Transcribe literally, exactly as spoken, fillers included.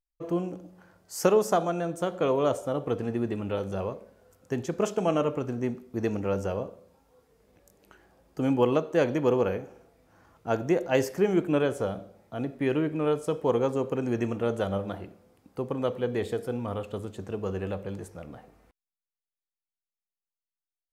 तून सर्वसामान्यांचा कळवळ असणारा प्रतिनिधी विधिमंडळात जावा, त्यांचे प्रश्न मांडणारा प्रतिनिधी विधिमंडळात जावा। तुम्ही बोललात ते अगदी बरोबर आहे। अगदी आईस्क्रीम विकणाऱ्याचा आणि पेरू विकणाऱ्याचा पोरगा जोपर्यंत विधिमंडळात जाणार नाही तोपर्यंत आपल्या देशाचं आणि महाराष्ट्राचं चित्र बदललेलं आपल्याला दिसणार नाही।